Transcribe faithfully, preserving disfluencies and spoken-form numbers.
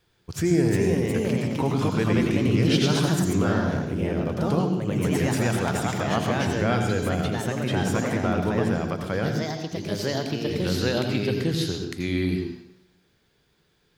הוציא תקליט כל כך הרבה לעיתים, יש לחץ ממה יהיה בפטור, אם אני אצליח להשיג את הרף המשוגע הזה, שהשגתי באלבום הזה, אהבת חיי. לזה עתית הכסף, כי...